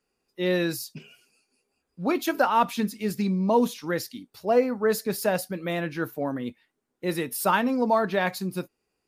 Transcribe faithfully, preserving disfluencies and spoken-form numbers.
is which of the options is the most risky? Play risk assessment manager for me. Is it signing Lamar Jackson to